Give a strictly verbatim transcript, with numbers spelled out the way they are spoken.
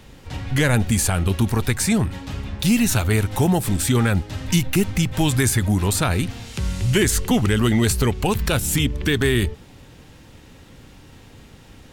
Garantizando tu protección. ¿Quieres saber cómo funcionan y qué tipos de seguros hay? Descúbrelo en nuestro podcast S I P T V.